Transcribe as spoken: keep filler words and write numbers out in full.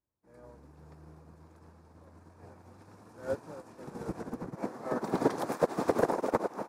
That's not